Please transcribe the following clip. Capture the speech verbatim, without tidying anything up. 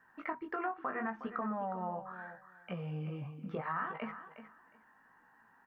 el capítulo fueron así como, eh, ya, es, es,